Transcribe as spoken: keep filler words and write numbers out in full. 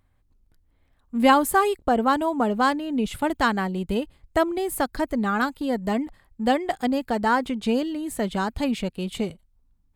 વ્યાવસાયિક પરવાનો મળવાની નિષ્ફળતાના લીધે તમને સખત નાણાકીય દંડ, દંડ અને કદાચ જેલની સજા થઈ શકે છે.